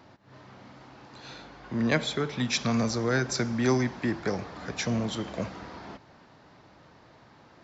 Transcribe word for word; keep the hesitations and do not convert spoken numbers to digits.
у меня все отлично называется белый пепел хочу музыку